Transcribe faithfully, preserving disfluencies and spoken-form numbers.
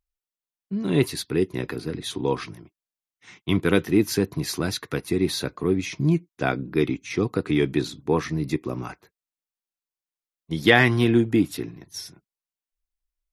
Но эти сплетни оказались ложными. Императрица отнеслась к потере сокровищ не так горячо, как ее безбожный дипломат. «Я не любительница.